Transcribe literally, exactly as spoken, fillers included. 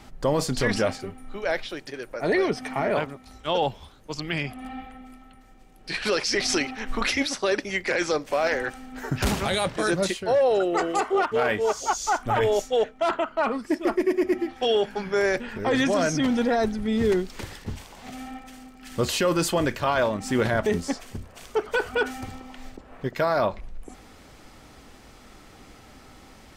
Don't listen to him, Justin. Who, who actually did it, by the way? I think it was Kyle. No, it wasn't me. Dude, like, seriously, who keeps lighting you guys on fire? I got burned. Sure. Oh! Nice. Nice. Oh, oh man. There's I just one. assumed it had to be you. Let's show this one to Kyle and see what happens. Here, Kyle.